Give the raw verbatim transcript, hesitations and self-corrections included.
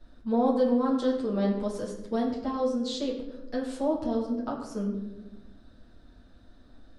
More than one gentleman possessed twenty thousand sheep and four thousand oxen.